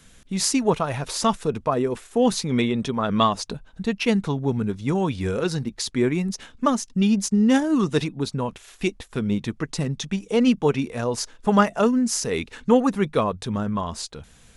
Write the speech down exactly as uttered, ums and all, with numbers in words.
You see what I have suffered by your forcing me into my master, and a gentlewoman of your years and experience must needs know that it was not fit for me to pretend to be anybody else for my own sake, nor with regard to my master.